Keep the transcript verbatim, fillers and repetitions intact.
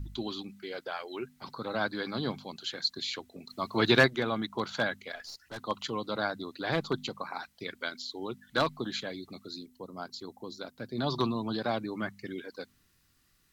utózunk például, akkor a rádió egy nagyon fontos eszköz sokunknak. Vagy reggel, amikor felkelsz, bekapcsolod a rádiót, lehet, hogy csak a háttérben szól, de akkor is eljutnak az információk hozzá. Tehát én azt gondolom, hogy a rádió megkerülhetetlen